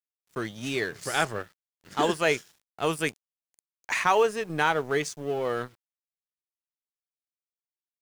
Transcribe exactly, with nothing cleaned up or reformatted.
for years. Forever. I was like, I was like, how is it not a race war